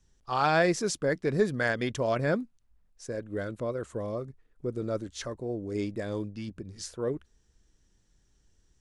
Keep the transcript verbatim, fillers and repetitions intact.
"I suspect that his mammy taught him," said Grandfather Frog, with another chuckle way down deep in his throat.